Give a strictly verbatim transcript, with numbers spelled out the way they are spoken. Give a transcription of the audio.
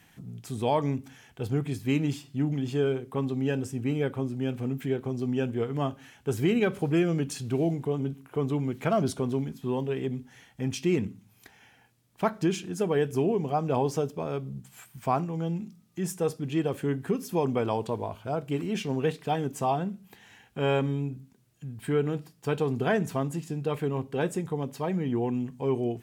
zu sorgen, dass möglichst wenig Jugendliche konsumieren, dass sie weniger konsumieren, vernünftiger konsumieren, wie auch immer, dass weniger Probleme mit Drogenkonsum, mit Cannabiskonsum insbesondere eben entstehen. Faktisch ist aber jetzt so, im Rahmen der Haushaltsverhandlungen ist das Budget dafür gekürzt worden bei Lauterbach. Ja, geht eh schon um recht kleine Zahlen. Ähm, für zweitausenddreiundzwanzig sind dafür noch dreizehn Komma zwei Millionen Euro